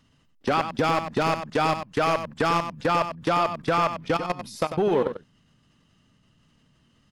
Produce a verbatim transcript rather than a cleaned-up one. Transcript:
Job, job, job, job, job, job, job, job, job, job, sahur.